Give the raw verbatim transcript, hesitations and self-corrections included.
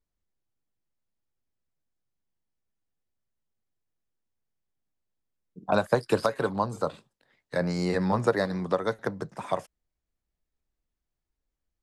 انا فاكر فاكر المنظر، يعني المنظر، يعني المدرجات كانت بتحرف.